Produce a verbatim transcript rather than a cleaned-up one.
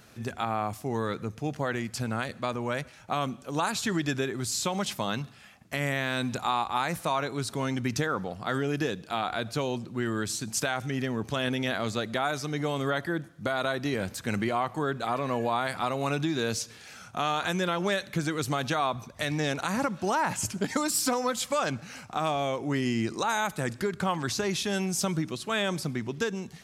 Uh, for the pool party tonight, by the way. Um, last year we did that. It was so much fun, and uh, I thought it was going to be terrible. I really did. Uh, I told, we were at staff meeting, we were planning it. I was like, guys, let me go on the record. Bad idea. It's going to be awkward. I don't know why. I don't want to do this. Uh, and then I went because it was my job, and then I had a blast. It was so much fun. Uh, we laughed, had good conversations. Some people swam, some people didn't.